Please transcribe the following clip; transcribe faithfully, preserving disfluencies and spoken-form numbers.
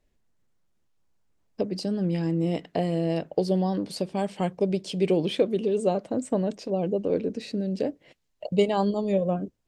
Tabii canım yani eee, o zaman bu sefer farklı bir kibir oluşabilir zaten sanatçılarda da öyle düşününce. Beni anlamıyorlar.